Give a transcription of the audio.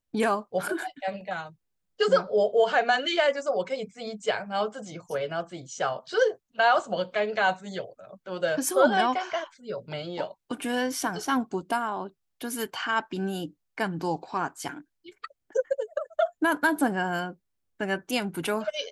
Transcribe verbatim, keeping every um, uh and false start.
有，我不太尴尬。就是我我还蛮厉害，就是我可以自己讲，然后自己回，然后自己笑，就是哪有什么尴尬之有呢？对不对？可是我没有尴尬之有没有？我觉得想象不到，就是他比你更多夸奖，那那整个整个店不就